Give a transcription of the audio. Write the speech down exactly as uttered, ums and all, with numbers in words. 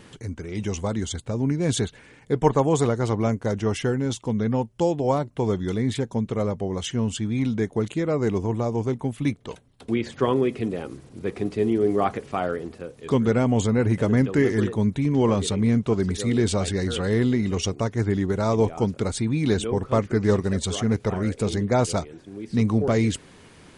entre ellos varios estadounidenses. El portavoz de la Casa Blanca, Josh Earnest, condenó todo acto de violencia contra la población civil de cualquiera de los dos lados del conflicto. Condenamos enérgicamente el continuo lanzamiento de misiles hacia Israel y los ataques deliberados contra civiles por parte de organizaciones terroristas en Gaza. Ningún país